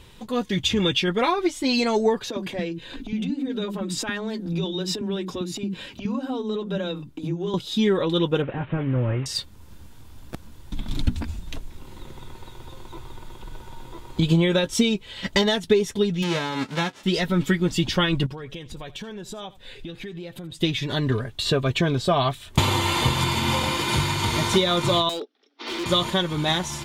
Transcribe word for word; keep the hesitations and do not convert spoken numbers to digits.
Don't go through too much here, but obviously, you know, it works okay. You do hear, though, if I'm silent, you'll listen really closely. You will have a little bit of, you will hear a little bit of F M noise. You can hear that, see? And that's basically the, um, that's the F M frequency trying to break in. So if I turn this off, you'll hear the F M station under it. So if I turn this off, and see how it's all, it's all kind of a mess?